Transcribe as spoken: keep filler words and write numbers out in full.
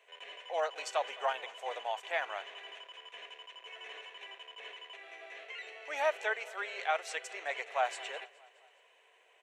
Or at least I'll be grinding for them off camera. We have thirty-three out of sixty Mega Class chip.